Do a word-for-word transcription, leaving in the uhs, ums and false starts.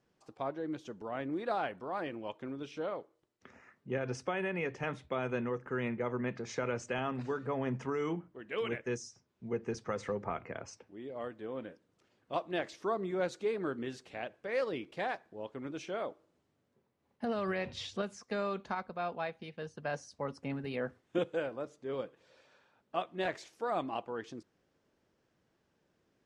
the Padre, Mister Brian Weedeye. Brian, welcome to the show. Yeah, despite any attempts by the North Korean government to shut us down, we're going through we're doing with it. this with this Press Row podcast. We are doing it. Up next from U S Gamer, Miz Kat Bailey. Kat, welcome to the show. Hello, Rich. Let's go talk about why FIFA is the best sports game of the year. Let's do it. Up next from Operations